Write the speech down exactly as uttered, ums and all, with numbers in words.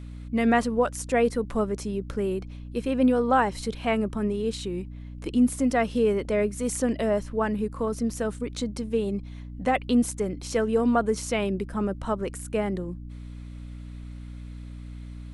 No matter what strait or poverty you plead, if even your life should hang upon the issue, the instant I hear that there exists on earth one who calls himself Richard Devine, that instant shall your mother's shame become a public scandal.